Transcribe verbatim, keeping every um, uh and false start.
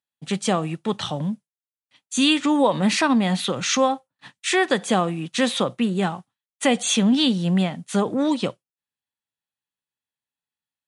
之教育不同，即如我们上面所说，知的教育之所必要，在情义一面则乌有。